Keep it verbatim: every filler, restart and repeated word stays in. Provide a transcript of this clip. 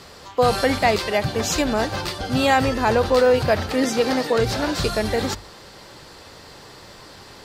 purple টাইপের একটা shimmer নিয়ে আমি ভালো করে ওই কাট ক্রিজ যেখানে করেছিলাম সেখানটাতে